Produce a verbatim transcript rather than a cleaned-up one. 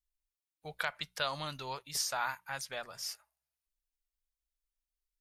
O capitão mandou içar as velas.